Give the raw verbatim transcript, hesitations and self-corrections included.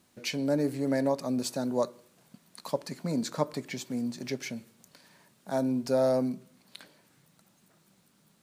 Many of you may not understand what Coptic means. Coptic just means Egyptian. And um,